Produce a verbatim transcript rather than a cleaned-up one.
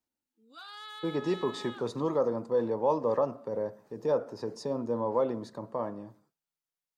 Kõige tipuks hüppas nurga tagant välja Valdo Randpere ja teatas, et see on tema valimiskampaania.